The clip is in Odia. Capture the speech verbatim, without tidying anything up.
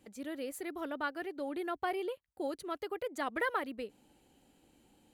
ଆଜିର ରେସ୍‌ରେ ଭଲ ବାଗରେ ଦୌଡ଼ି ନପାରିଲେ, କୋଚ୍ ମତେ ଗୋଟେ ଜାବଡ଼ା ମାରିବେ ।